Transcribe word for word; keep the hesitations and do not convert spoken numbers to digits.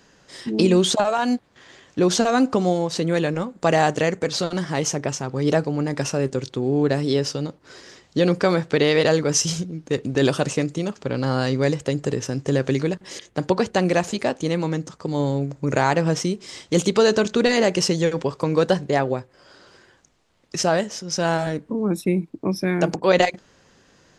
Y lo Mm. usaban, lo usaban como señuelo, ¿no? Para atraer personas a esa casa, pues era como una casa de torturas y eso, ¿no? Yo nunca me esperé ver algo así de, de los argentinos, pero nada, igual está interesante la película. Tampoco es tan gráfica, tiene momentos como muy raros así. Y el tipo de tortura era, qué sé yo, pues con gotas de agua, ¿sabes? O sea, ¿Cómo así? O sea, tampoco era...